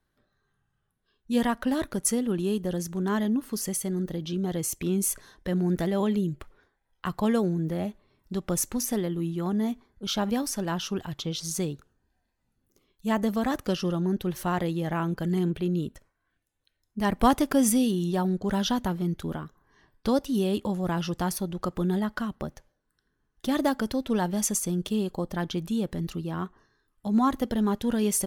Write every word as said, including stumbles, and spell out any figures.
Era clar că țelul ei de răzbunare nu fusese în întregime respins pe muntele Olimp, acolo unde, după spusele lui Ione, își aveau sălașul acești zei. E adevărat că jurământul Farei era încă neîmplinit, dar poate că zeii i-au încurajat aventura. Tot ei o vor ajuta să o ducă până la capăt. Chiar dacă totul avea să se încheie cu o tragedie pentru ea, o moarte prematură este